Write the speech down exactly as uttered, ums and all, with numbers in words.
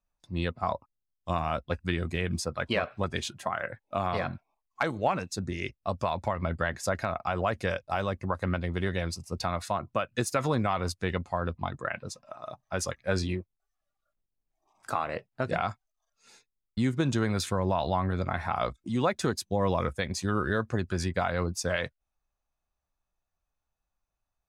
me about uh, like video games and like yeah. what, what they should try. Um, yeah. I want it to be a, a part of my brand because I kind of, I like it. I like recommending video games. It's a ton of fun, but it's definitely not as big a part of my brand as, uh, as like, as you. Got it. Okay. Yeah. You've been doing this for a lot longer than I have. You like to explore a lot of things. You're, you're a pretty busy guy, I would say.